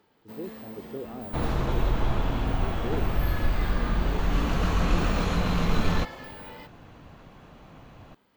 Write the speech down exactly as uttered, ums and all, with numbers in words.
His voice sounded so odd.